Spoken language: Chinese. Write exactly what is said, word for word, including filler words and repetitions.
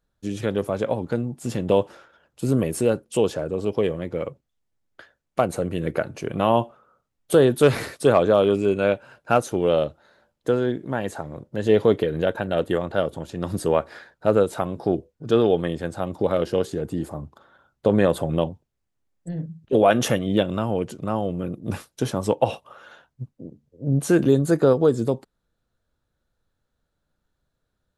去看就发现哦，跟之前都就是每次在做起来都是会有那个半成品的感觉。然后最最最好笑的就是那个他除了就是卖场那些会给人家看到的地方他有重新弄之外，他的仓库就是我们以前仓库还有休息的地方都没有重弄，嗯，就完全一样。然后我就然后我们就想说哦，你这连这个位置都